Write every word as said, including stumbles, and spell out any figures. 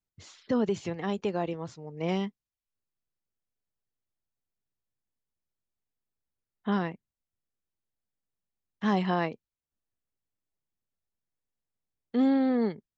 そうですよね。相手がありますもんね。はい。はいはい。うーん。